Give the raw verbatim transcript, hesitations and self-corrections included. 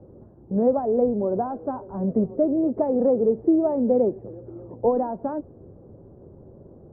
Nueva ley mordaza, antitécnica y regresiva en derechos. Horas antes